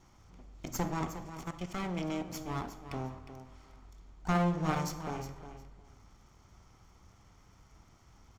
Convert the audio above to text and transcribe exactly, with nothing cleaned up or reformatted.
It's about forty-five minutes walk to Karl Marx Place.